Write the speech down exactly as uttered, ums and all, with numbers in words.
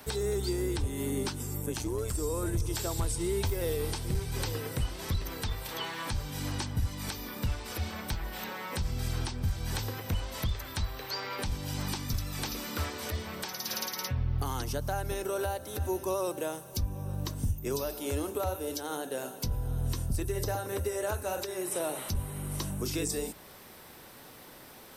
Yeah, yeah, yeah. Fecho os olhos que estão mais chique. Ah, já tá me enrolar tipo cobra. Eu aqui não tô a ver nada. Se tentar meter a cabeça, vou esquecer.